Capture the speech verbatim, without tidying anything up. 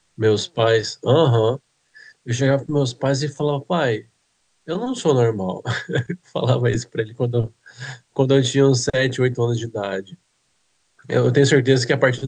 Meus pais, aham. Eu chegava para meus pais e falava, pai, eu não sou normal. Falava isso para ele quando, eu- quando eu tinha uns sete, oito anos de idade. Eu tenho certeza que a partir